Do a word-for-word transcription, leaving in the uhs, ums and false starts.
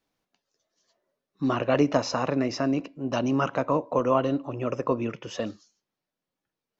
Margarita zaharrena izanik, Danimarkako koroaren oinordeko bihurtu zen.